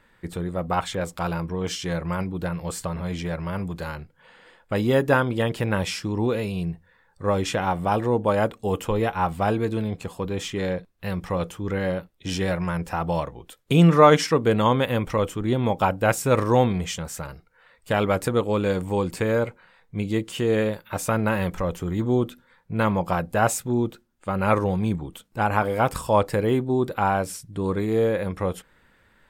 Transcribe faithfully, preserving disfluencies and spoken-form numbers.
و بخشی از قلمروش ژرمن بودن، استانهای ژرمن بودن و یه عده میگن که نه، شروع این رایش اول رو باید اوتوی اول بدونیم که خودش یه امپراتور ژرمن تبار بود. این رایش رو به نام امپراتوری مقدس روم میشناسن که البته به قول ولتر میگه که اصلا نه امپراتوری بود، نه مقدس بود و نه رومی بود. در حقیقت خاطره‌ای بود از دوره امپراتوری